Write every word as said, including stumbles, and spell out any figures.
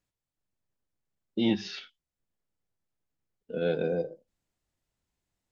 Isso. É,